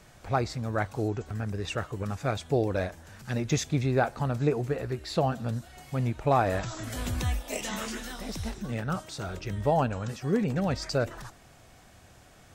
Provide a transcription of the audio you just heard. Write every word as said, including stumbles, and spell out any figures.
placing a record. I remember this record when I first bought it, and it just gives you that kind of little bit of excitement when you play it. There's definitely an upsurge in vinyl, and it's really nice to